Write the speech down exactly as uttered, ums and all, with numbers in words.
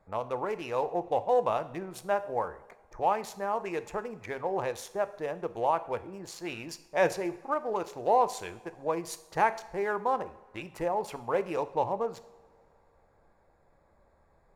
On the Radio Oklahoma News Network. Twice now, the Attorney General has stepped in to block what he sees as a frivolous lawsuit that wastes taxpayer money. Details from Radio Oklahoma's